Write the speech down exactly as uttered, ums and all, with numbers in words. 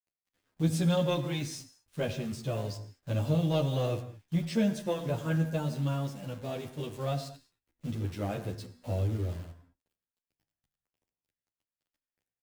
With some elbow grease, fresh installs, and a whole lot of love, you transformed one hundred thousand miles and a body full of rust into a drive that's all your own.